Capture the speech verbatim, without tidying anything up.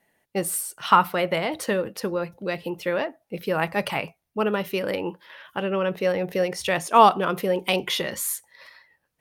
is halfway there to to work working through it. If you're like, "Okay, what am I feeling? I don't know what I'm feeling. I'm feeling stressed. Oh, no, I'm feeling anxious."